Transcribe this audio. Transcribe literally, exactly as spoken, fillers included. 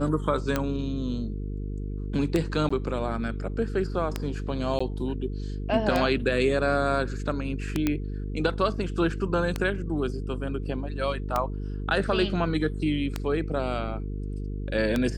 tentando fazer um, um intercâmbio pra lá, né? Pra aperfeiçoar, assim, espanhol, tudo. Uhum. Então a ideia era justamente... Ainda tô assim, estou estudando entre as duas e tô vendo o que é melhor e tal. Aí falei Sim. com uma amiga que foi pra... É, nesse